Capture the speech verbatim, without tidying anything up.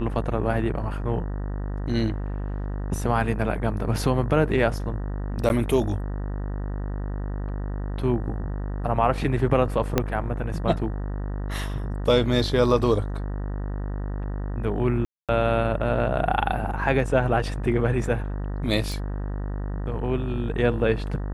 كل فترة الواحد يبقى مخنوق. امم بس ما علينا، لا جامدة. بس هو من بلد ايه اصلا؟ ده من توجو. توجو. انا ما اعرفش ان في بلد في افريقيا عامة اسمها توجو. طيب ماشي، يلا دورك. نقول آه آه حاجة سهلة عشان تجيبها لي سهل. ماشي. نقول يلا قشطة.